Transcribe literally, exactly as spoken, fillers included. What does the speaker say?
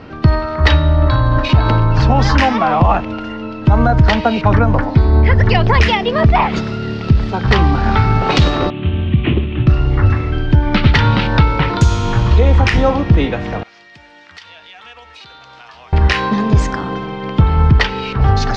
調子乗んなよ、おい。あんなやつ簡単にパクれんだぞ。和樹は関係ありません。ふざけんなよ。警察呼ぶって言い出すから。何ですか？